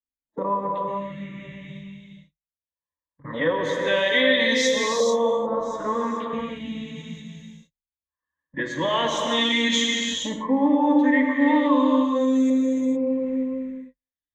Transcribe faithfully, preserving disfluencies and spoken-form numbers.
токи, не устарели словно сроки, безвластны лишь текут рекой.